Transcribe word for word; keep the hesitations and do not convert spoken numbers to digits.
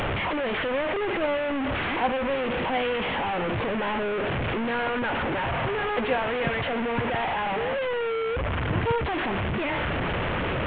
Anyway, so we're going to go probably play um, Cool Matter, no, not Cool Matter, no. Ajaria or something like that. I don't know. We're going to play something. Yeah.